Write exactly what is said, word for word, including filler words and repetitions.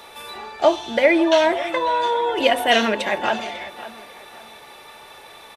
Oh, there you are. Hello. Yes, I don't have a tripod.